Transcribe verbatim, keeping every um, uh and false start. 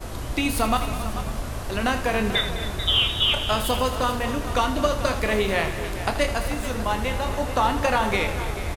ਤੀ ਸਮਾਂ ਪਾਲਣਾ ਕਰਨ ਅਸਫਲਤਾ ਮੈਨੂੰ ਕੰਧ ਵੱਲ ਧੱਕ ਰਹੀ ਹੈ ਅਤੇ ਅਸੀਂ ਜੁਰਮਾਨੇ ਦਾ ਭੁਗਤਾਨ ਕਰਾਂਗੇ।